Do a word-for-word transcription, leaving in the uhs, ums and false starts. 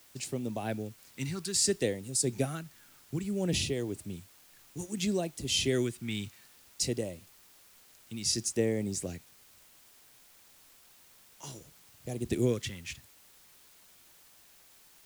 from the Bible, and he'll just sit there and he'll say, God, what do you want to share with me? What would you like to share with me today? And he sits there and he's like, oh, got to get the oil changed.